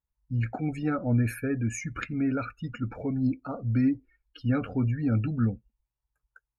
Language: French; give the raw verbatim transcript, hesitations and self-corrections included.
Il convient en effet de supprimer l'article premier A B qui introduit un doublon.